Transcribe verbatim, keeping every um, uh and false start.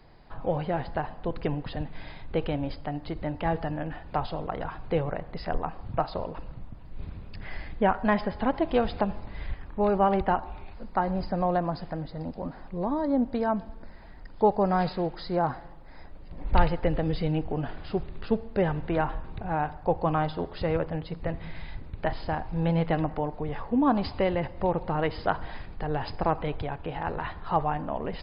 ohjaa sitä tutkimuksen tekemistä nyt sitten käytännön tasolla ja teoreettisella tasolla. Ja näistä strategioista voi valita, tai niissä on olemassa tämmöisiä niin kuin laajempia kokonaisuuksia, tai sitten tämmöisiä niin kuin suppeampia ää, kokonaisuuksia, joita nyt sitten tässä menetelmäpolkujen humanisteille portaalissa tällä strategiakehällä havainnollistaa.